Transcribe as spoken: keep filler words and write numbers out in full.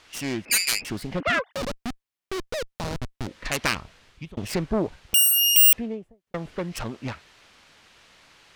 是首先看开打，于总宣布，队内赛将分成两。